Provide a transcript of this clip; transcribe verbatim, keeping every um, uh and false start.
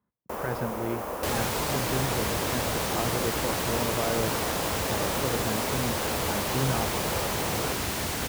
presently have symptoms or are tested positive for coronavirus or COVID nineteen, I do not